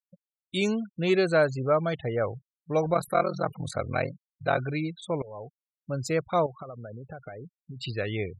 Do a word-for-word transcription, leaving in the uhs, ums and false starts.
इं नैरोजा जिबा मायथाइयाव ब्लकबास्टार जाफुंसारनाय दागरि सल'आव मोनसे फाव खालामनायनि थाखाय मिथिजायो।